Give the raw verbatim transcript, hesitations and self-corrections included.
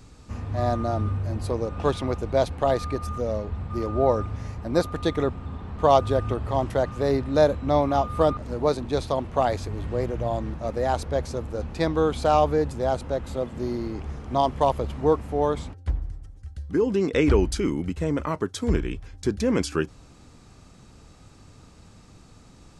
and um, and so the person with the best price gets the the award. And this particular project or contract, they let it known out front it wasn't just on price, it was weighted on uh, the aspects of the timber salvage, the aspects of the nonprofit's workforce. Building eight oh two became an opportunity to demonstrate